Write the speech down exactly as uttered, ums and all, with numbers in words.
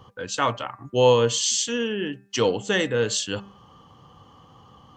的校长。我是九岁的时候